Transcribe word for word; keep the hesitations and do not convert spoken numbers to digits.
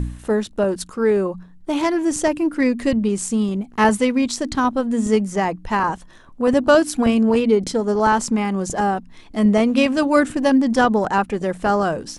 First boat's crew. The head of the second crew could be seen as they reached the top of the zigzag path, where the boatswain waited till the last man was up, and then gave the word for them to double after their fellows.